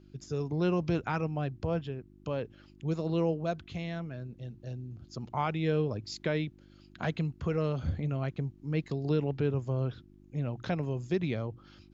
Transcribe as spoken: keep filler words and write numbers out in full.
It's a little bit out of my budget, but with a little webcam and, and, and some audio like Skype, I can put a, you know, I can make a little bit of a, you know, kind of a video